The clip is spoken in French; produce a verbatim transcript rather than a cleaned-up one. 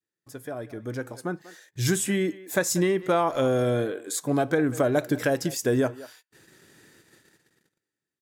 à faire avec BoJack Horseman. Je suis fasciné par euh, ce qu'on appelle l'acte créatif, c'est-à-dire